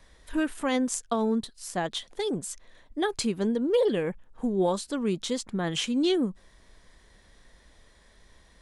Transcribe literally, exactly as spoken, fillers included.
Her friends owned such things, not even the miller, who was the richest man she knew.